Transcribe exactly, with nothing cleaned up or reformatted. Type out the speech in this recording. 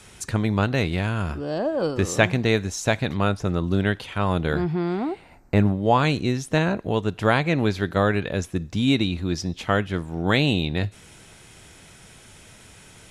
It's coming Monday, yeah. Whoa. The second day of the second month on the lunar calendar. Mm-hmm. And why is that? Well, the dragon was regarded as the deity who is in charge of rain.